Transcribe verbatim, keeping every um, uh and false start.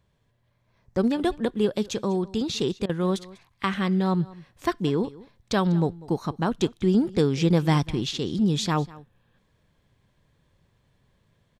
Tổng giám đốc W H O tiến sĩ Tedros Adhanom phát biểu trong một cuộc họp báo trực tuyến từ Geneva, Thụy Sĩ như sau.